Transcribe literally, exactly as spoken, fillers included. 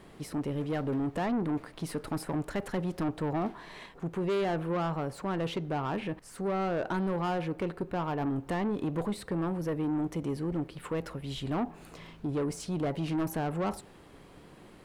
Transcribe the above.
qui sont des rivières de montagne, donc qui se transforment très très vite en torrents. Vous pouvez avoir soit un lâcher de barrage, soit un orage quelque part à la montagne, et brusquement vous avez une montée des eaux, donc il faut être vigilant. Il y a aussi la vigilance à avoir